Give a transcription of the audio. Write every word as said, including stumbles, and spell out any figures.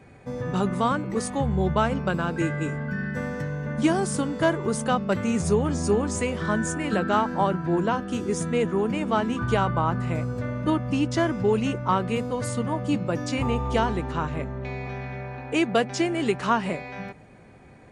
भगवान उसको मोबाइल बना देंगे। यह सुनकर उसका पति जोर जोर से हंसने लगा और बोला कि इसमें रोने वाली क्या बात है। तो टीचर बोली, आगे तो सुनो कि बच्चे ने क्या लिखा है। ए बच्चे ने लिखा है,